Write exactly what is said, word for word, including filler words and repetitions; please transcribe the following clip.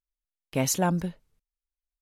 Gaslampe